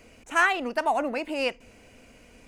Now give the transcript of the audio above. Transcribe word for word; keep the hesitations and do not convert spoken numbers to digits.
ใช่หนูจะบอกว่าหนูไม่ผิด